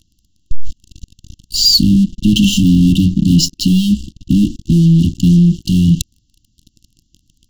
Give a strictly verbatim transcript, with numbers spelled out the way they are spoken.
Супер Жорик Гостиев и Иркин Т.